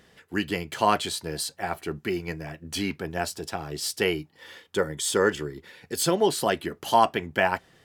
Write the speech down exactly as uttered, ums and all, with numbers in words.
regain consciousness after being in that deep anesthetized state during surgery. It's almost like you're popping back